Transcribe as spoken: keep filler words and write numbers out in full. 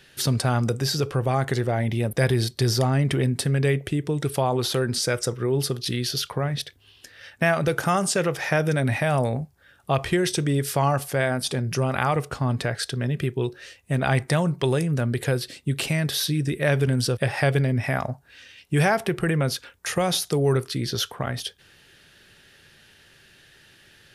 sometime that this is a provocative idea that is designed to intimidate people to follow certain sets of rules of Jesus Christ. Now, the concept of heaven and hell appears to be far-fetched and drawn out of context to many people, and I don't blame them because you can't see the evidence of a heaven and hell. You have to pretty much trust the word of Jesus Christ.